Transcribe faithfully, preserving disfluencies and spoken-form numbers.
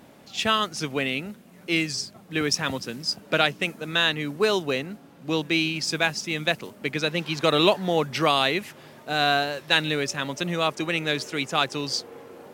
chance of winning is Lewis Hamilton's, but I think the man who will win will be Sebastian Vettel, because I think he's got a lot more drive uh, than Lewis Hamilton, who after winning those three titles